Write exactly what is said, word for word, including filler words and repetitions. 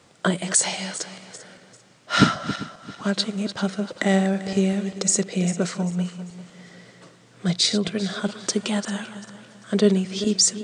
I exhaled, watching a puff of air appear and disappear before me. My children huddled together underneath heaps of